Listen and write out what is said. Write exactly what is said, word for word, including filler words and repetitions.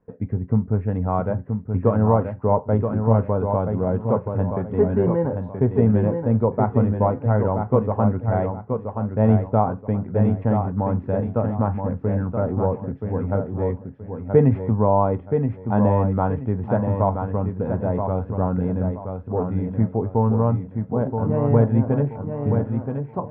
because he couldn't push any harder. He, push he got in a right drop, basically crashed by the side of the road, stopped for ten to fifteen minutes, fifteen minutes, then got back on his bike, carried on, got to one hundred k, then he started think, then he changed his mindset, started smashing at three hundred thirty watts, which is what he hoped to do, finished the ride, and then managed to do the second fastest run split of the day, first to Brownlee, and then what did he do, two forty-four on the run? Where did he finish? Where did he finish?